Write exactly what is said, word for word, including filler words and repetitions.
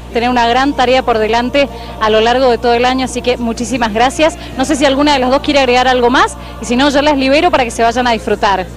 Tener una gran tarea por delante a lo largo de todo el año, así que muchísimas gracias. No sé si alguna de las dos quiere agregar algo más, y si no, yo las libero para que se vayan a disfrutar.